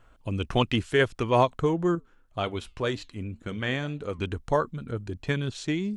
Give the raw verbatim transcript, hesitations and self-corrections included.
On the twenty-fifth of October, I was placed in command of the Department of the Tennessee